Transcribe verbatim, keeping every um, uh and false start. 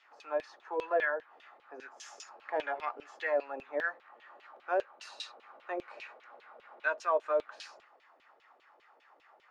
It's a nice cool air, because it's kind of hot and stale in here. But I think that's all, folks.